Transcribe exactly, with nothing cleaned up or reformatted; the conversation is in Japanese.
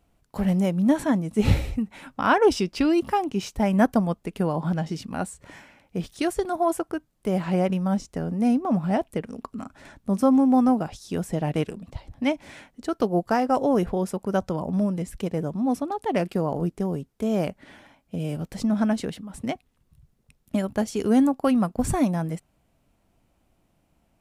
これね、皆さんにぜひある種注意喚起したいなと思って今日はお話しします。え引き寄せの法則って流行りましたよね。今も流行ってるのかな。望むものが引き寄せられるみたいなね。ちょっと誤解が多い法則だとは思うんですけれども、そのあたりは今日は置いておいて、えー、私の話をしますね。え私、上の子今ごさいなんです。